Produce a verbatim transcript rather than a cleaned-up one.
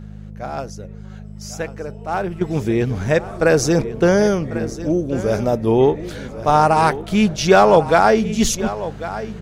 casa, secretários de governo representando o governador para aqui dialogar e discutir